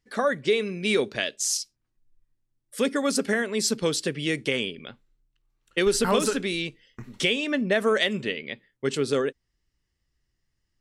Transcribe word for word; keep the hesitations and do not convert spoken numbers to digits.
Card game Neopets. Flicker was apparently supposed to be a game. It was supposed it? to be Game Never Ending, which was a